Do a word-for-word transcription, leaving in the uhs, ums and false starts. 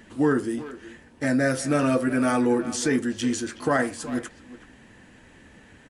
worthy, and that's none other than our Lord and Savior Jesus Christ, which